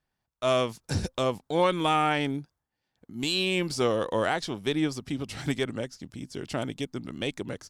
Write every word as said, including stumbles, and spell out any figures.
of of online memes or, or actual videos of people trying to get a Mexican pizza or trying to get them to make a Mexican